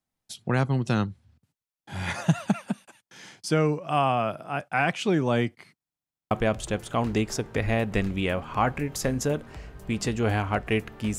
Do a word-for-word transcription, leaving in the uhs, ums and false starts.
What happened with them? So uh, I actually like. यहाँ पे आप steps count देख सकते हैं. Then we have heart rate sensor. पीछे जो है heart rate की